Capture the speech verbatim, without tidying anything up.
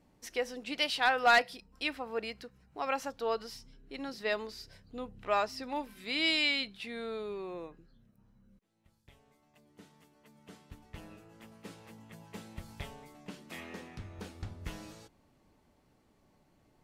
esqueçam de deixar o like e o favorito. Um abraço a todos e nos vemos no próximo vídeo.